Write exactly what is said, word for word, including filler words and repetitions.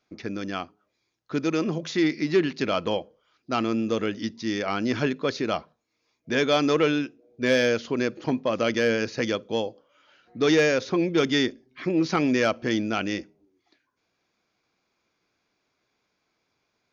않겠느냐. 그들은 혹시 잊을지라도 나는 너를 잊지 아니할 것이라. 내가 너를 내 손의 손바닥에 새겼고 너의 성벽이 항상 내 앞에 있나니